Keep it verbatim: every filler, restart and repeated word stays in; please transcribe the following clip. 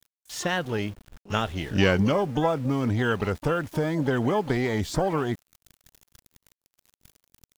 Sadly, not here. Yeah, no blood moon here, but a third thing, there will be a solar eclipse.